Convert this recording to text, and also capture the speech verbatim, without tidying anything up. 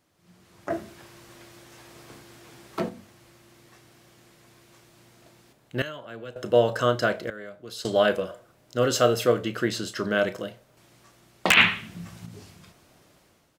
Now I wet the ball contact area with saliva. Notice how the throw decreases dramatically.